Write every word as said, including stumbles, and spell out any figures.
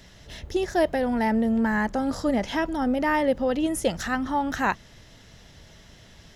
พี่เคยไปโรงแรมนึงมาตอนคืนเนี่ยแทบนอนไม่ได้เลยเพราะว่าได้ยินเสียงข้างห้องค่ะ